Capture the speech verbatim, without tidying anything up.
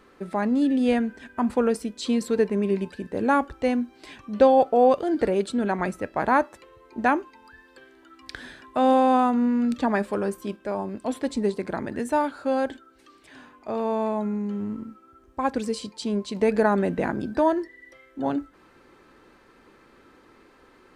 vanilie, am folosit cinci sute de mililitri de lapte, două ouă întregi, nu le-am mai separat, da? Um, ce am mai folosit? Um, o sută cincizeci de grame de zahăr, um, patruzeci și cinci de grame de amidon, bun.